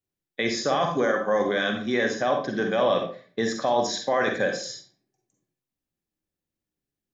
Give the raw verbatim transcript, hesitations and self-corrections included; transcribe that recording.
A software program he has helped to develop is called Spartacus.